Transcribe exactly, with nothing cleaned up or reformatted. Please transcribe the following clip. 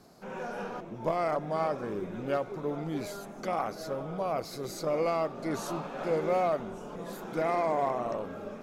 Baia Mare mi-a promis casă, masă, salar de subteran, Steaua